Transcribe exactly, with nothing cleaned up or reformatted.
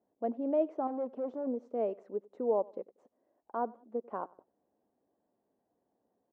When he makes only occasional mistakes with two objects, add the cap.